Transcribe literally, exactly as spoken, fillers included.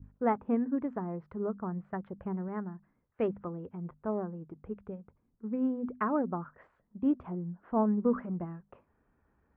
Let him who desires to look on such a panorama, faithfully and thoroughly depicted, read Auerbach's Die Thelm von Buchenberg.